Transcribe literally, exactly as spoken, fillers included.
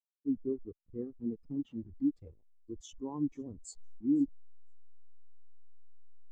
built with care and attention to detail, with strong joints, reinforced